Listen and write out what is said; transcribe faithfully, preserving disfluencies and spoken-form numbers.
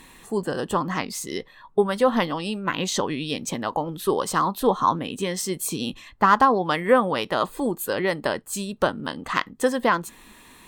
负责的状态时，我们就很容易埋首于眼前的工作，想要做好每一件事情，达到我们认为的负责任的基本门槛，这是非常